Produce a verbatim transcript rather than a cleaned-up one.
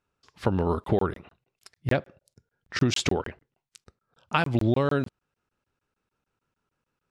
from a recording. Yep, true story. I've learned